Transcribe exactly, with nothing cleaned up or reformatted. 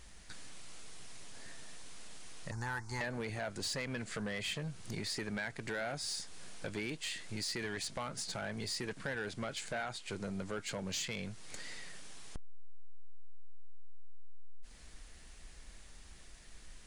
And there again we have the same information. You see the M A C address of each, you see the response time, you see the printer is much faster than the virtual machine.